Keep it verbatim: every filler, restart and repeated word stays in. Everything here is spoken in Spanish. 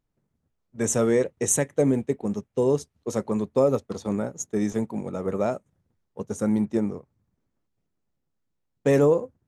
de saber exactamente cuando todos, o sea, cuando todas las personas te dicen como la verdad o te están mintiendo. Pero